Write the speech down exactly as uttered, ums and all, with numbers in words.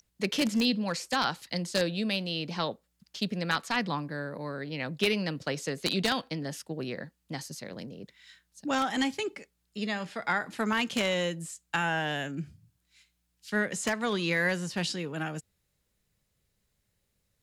the kids need more stuff. And so you may need help keeping them outside longer or, you know, getting them places that you don't in the school year necessarily need. So. Well, and I think, you know, for our, for my kids, um, for several years, especially when I was